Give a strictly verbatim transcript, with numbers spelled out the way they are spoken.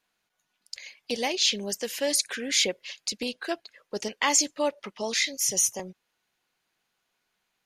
Elation was the first cruise ship to be equipped with an Azipod propulsion system.